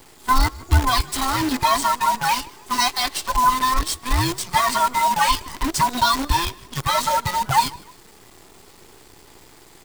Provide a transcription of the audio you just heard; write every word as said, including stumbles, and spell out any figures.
Uh, the right time, you guys are doing great. For that extra one hour experience, you guys are doing great. Until Monday, you guys are doing great.